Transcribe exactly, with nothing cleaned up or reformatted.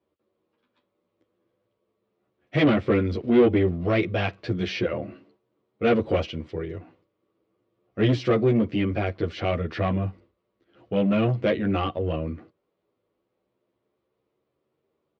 Hey, my friends, we will be right back to the show. But I have a question for you. Are you struggling with the impact of childhood trauma? Well, know that you're not alone.